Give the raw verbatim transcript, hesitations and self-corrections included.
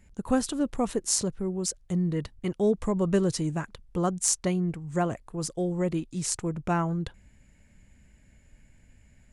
The quest of the Prophet's slipper was ended. In all probability, that blood-stained relic was already eastward bound.